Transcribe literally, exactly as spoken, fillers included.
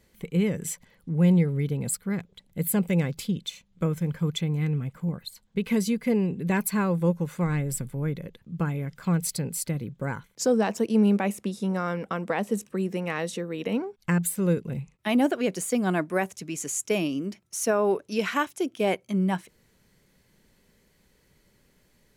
is when you're reading a script. It's something I teach, both in coaching and in my course. Because you can, that's how vocal fry is avoided, by a constant, steady breath. So that's what you mean by speaking on, on breath, is breathing as you're reading? Absolutely. I know that we have to sing on our breath to be sustained, so you have to get enough